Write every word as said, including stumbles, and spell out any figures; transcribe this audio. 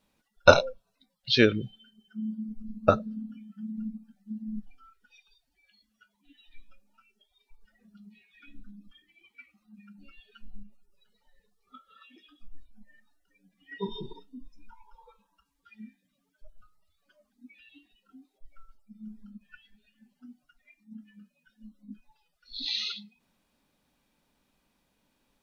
Uh, excuse me. Uh.